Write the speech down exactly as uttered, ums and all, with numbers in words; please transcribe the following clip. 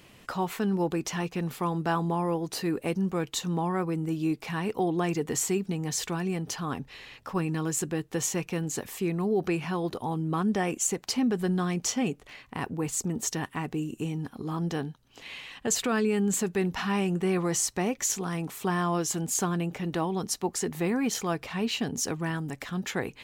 Coffin will be taken from Balmoral to Edinburgh tomorrow in the U K or later this evening Australian time. Queen Elizabeth the Second's funeral will be held on Monday, September the nineteenth at Westminster Abbey in London. Australians have been paying their respects, laying flowers and signing condolence books at various locations around the country.